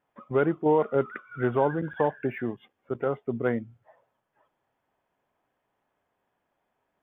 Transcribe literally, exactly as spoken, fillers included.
Very poor at resolving soft tissues, such as the brain.